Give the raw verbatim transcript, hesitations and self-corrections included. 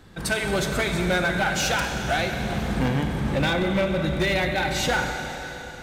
I tell you what's crazy, man. I got shot, right? Mm-hmm. And I remember the day I got shot.